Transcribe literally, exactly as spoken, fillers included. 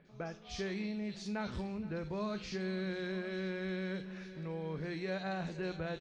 بچه ای نیست نخونده باشه نوحه عهد بد